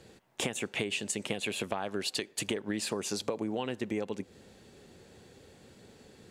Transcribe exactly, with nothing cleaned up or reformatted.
cancer patients and cancer survivors to, to get resources, but we wanted to be able to